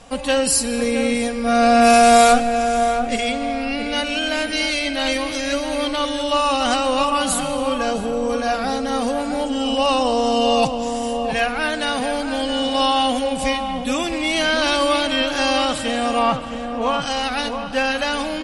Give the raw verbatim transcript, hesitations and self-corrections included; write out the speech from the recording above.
تسليما إن الذين يؤذون الله ورسوله لعنهم الله لعنهم الله في الدنيا والآخرة وأعد لهم